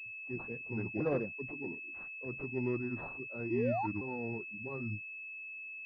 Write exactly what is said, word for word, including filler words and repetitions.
Siete, ¿Ocho colores? Ocho colores. Ocho colores ahí, pero igual